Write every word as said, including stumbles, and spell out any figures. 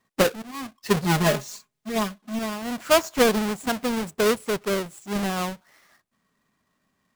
but to do this. Yeah, yeah, and frustrating with something as basic as, you know,